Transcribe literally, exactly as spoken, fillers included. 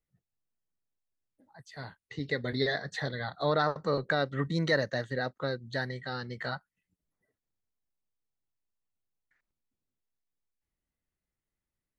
अच्छा ठीक है, बढ़िया, अच्छा लगा। और आपका रूटीन क्या रहता है फिर, आपका जाने का आने का?